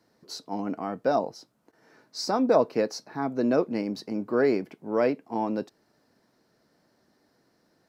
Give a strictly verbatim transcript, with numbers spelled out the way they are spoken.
on our bells. Some bell kits have the note names engraved right on the